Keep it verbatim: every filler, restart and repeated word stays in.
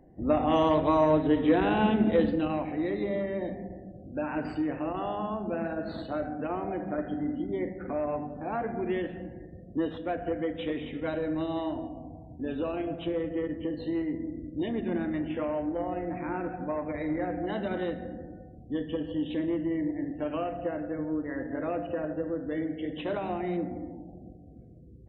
و آغاز جنگ از ناحیه بعثی ها و صدام تکلیفی کافر بوده نسبت به کشور ما. لذا اینکه اگر کسی نمیدونم انشاءالله این حرف واقعیت نداره، یک کسی شنیدیم انتقاد کرده بود، اعتراض کرده بود به این که چرا این